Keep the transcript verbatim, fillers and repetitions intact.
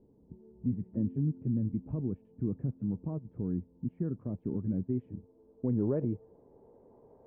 These extensions can then be published to a custom repository and shared across your organization. When you're ready,